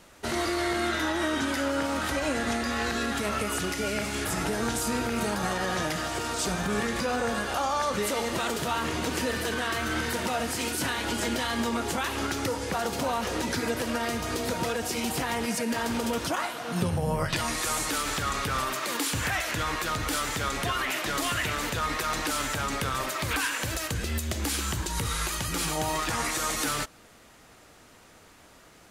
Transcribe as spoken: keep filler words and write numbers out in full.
똑바로 봐, 웅크렸던 날 그 버렸지 time 이제 난 no more cry. 똑바로 봐, 웅크렸던 날 그 버렸지 time 이제 난 no more cry. No more. Dump dump dump dump dump. Hey. Dump dump dump dump dump dump dump dump dump dump dump. No more. Dump dump dump.